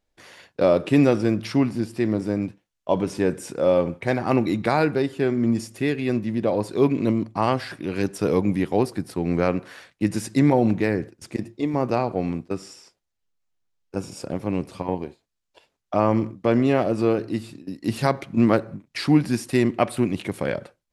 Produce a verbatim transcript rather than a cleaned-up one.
äh, Kinder sind, Schulsysteme sind, ob es jetzt, äh, keine Ahnung, egal welche Ministerien, die wieder aus irgendeinem Arschritze irgendwie rausgezogen werden, geht es immer um Geld. Es geht immer darum. Und das, das ist einfach nur traurig. Ähm, bei mir, also ich, ich habe mein Schulsystem absolut nicht gefeiert.